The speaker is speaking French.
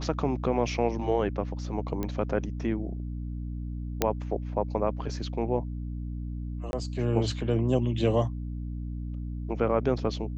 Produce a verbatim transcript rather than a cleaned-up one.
ça comme, comme un changement et pas forcément comme une fatalité où il faut, faut- faut apprendre à apprécier ce qu'on voit. Voilà ce Je que, pense ce que l'avenir nous dira. qu'on verra bien de toute façon.